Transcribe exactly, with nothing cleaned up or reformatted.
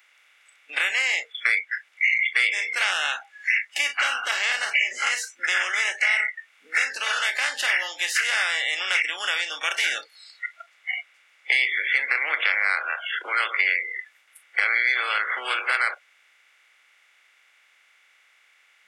René, sí, sí. de entrada, ¿qué tantas ganas tenés de volver a estar dentro de una cancha o aunque sea en una tribuna viendo un partido? Sí, se sienten muchas ganas. Uno que, que ha vivido del fútbol tan a